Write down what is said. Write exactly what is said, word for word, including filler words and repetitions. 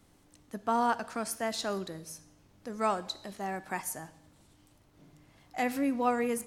the bar across their shoulders, the rod of their oppressor. Every warrior's